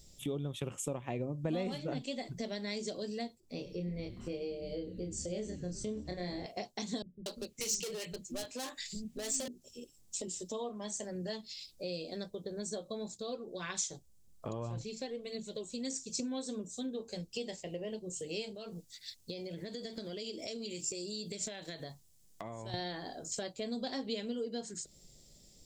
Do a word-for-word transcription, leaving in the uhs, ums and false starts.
يقول له مش هنخسروا حاجه، ما ما هو بلاش احنا بقى. كده. طب انا عايزه اقول لك آه، ان آه، الصياد ذات نفسهم، انا انا ما كنتش كده، كنت بطلع مثلا في الفطار مثلا ده. آه، انا كنت نازله اقامه فطار وعشاء، اه ففي فرق بين الفطار. في ناس كتير معظم الفندق كان كده، خلي بالك، وسياح برضه. يعني الغدا ده كان قليل قوي اللي تلاقيه دافع غدا. ف... اه فكانوا بقى بيعملوا ايه بقى في الفطار؟